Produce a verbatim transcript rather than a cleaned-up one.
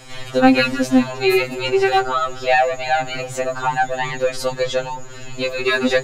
तो मैं कहती हूँ उसने मेरी मेरी जगह काम किया है, मेरा मेरे किसी का खाना बनाया, तो इट्स ओके। चलो ये वीडियो